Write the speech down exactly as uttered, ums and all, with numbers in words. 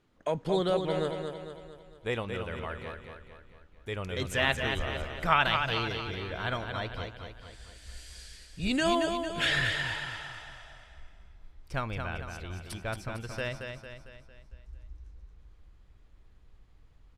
I'll pull it up on the... They don't know their market. They don't know exactly. God, I hate it, dude. I don't like it. You know... Tell me about it, Steve. You got something to say?